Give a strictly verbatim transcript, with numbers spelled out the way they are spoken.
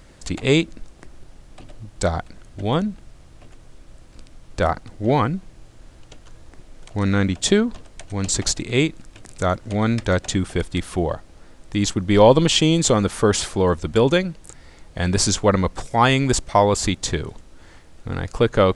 the eight dot one dot one one ninety-two one sixty-eight dot one dot two fifty-four. These would be all the machines on the first floor of the building, and this is what I'm applying this policy to. When I click OK,